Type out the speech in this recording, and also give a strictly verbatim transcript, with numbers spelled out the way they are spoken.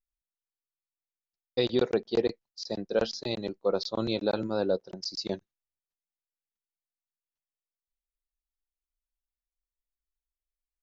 Ello requiere centrarse en el corazón y el alma de la transición.